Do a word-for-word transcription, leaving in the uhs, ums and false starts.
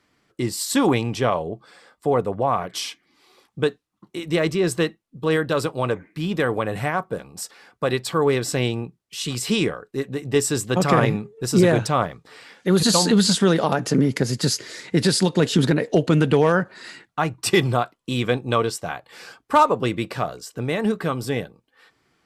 is suing Joe for the watch. But the idea is that Blair doesn't want to be there when it happens, but it's her way of saying she's here. This is the okay. time. This is yeah. a good time. It was just, it was just really odd to me because it just, it just looked like she was going to open the door. I did not even notice that. Probably because the man who comes in